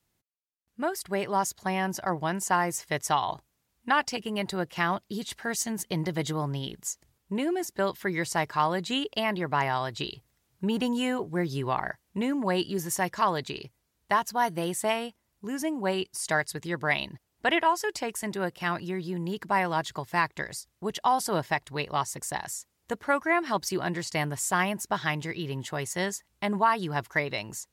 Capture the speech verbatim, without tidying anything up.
Most weight loss plans are one size fits all, not taking into account each person's individual needs. Noom is built for your psychology and your biology, meeting you where you are. Noom Weight uses psychology. That's why they say losing weight starts with your brain. But it also takes into account your unique biological factors, which also affect weight loss success. The program helps you understand the science behind your eating choices and why you have cravings.